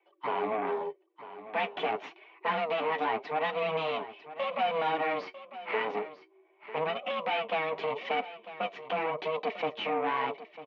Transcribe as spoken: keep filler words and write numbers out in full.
I don't know. Brake kits, L E D headlights, whatever you need. eBay Motors has it. And with eBay Guaranteed Fit, it's guaranteed to fit your ride.